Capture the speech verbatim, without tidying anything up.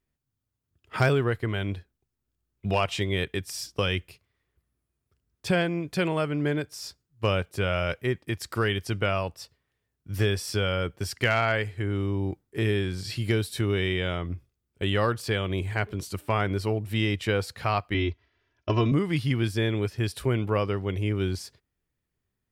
highly recommend watching it. It's like ten, eleven minutes, but uh, it it's great. It's about this uh, this guy who is he goes to a um, a yard sale and he happens to find this old V H S copy of a movie he was in with his twin brother when he was